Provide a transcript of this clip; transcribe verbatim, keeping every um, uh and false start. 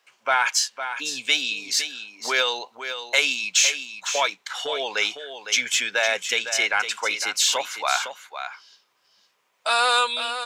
that, that E Vs, E Vs will, will age, age quite poorly, quite poorly due to their due dated, to their antiquated dated, software? software. Um... Uh,